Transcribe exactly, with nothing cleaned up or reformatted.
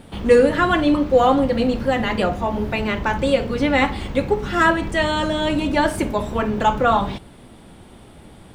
หรือถ้าวันนี้มึงกลัวว่ามึงจะไม่มีเพื่อนนะเดี๋ยวพอมึงไปงานปาร์ตี้กับกูใช่ไหมเดี๋ยวกูพาไปเจอเลยเยอะๆสิบกว่าคนรับรอง